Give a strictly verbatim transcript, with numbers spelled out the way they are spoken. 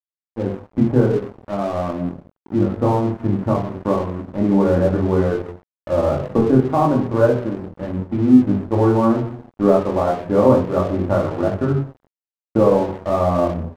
because um, you know songs can come from anywhere and everywhere, uh, but there's common threads and, and themes and storylines throughout the live show and throughout the entire record. So um,